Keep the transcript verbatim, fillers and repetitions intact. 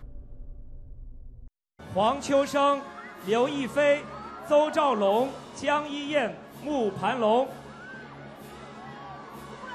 黄秋生、刘亦菲、邹兆龙、江一燕、穆盘龙。